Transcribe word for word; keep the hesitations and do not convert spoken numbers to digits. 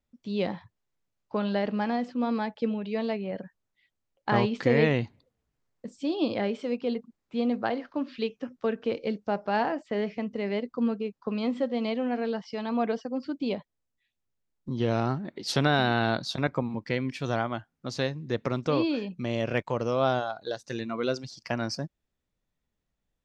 tía, con la hermana de su mamá que murió en la guerra. Ahí Ok. se ve, sí, ahí se ve que él tiene varios conflictos porque el papá se deja entrever como que comienza a tener una relación amorosa con su tía. Ya, Y suena, suena como que hay mucho drama. No sé, de pronto sí, me recordó a las telenovelas mexicanas, ¿eh?